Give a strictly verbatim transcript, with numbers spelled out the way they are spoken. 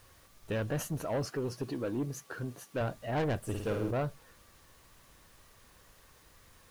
Der bestens ausgerüstete Überlebenskünstler ärgert sich darüber.